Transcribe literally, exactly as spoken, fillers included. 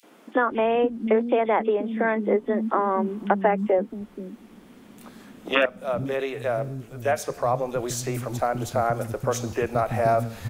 It's not made. They're saying that the insurance isn't um, effective. Yeah, uh, Betty, uh, that's the problem that we see from time to time. If the person did not have